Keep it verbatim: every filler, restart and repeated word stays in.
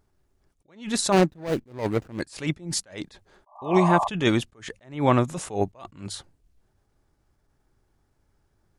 When you decide to wake the logger from its sleeping state, all you have to do is push any one of the four buttons.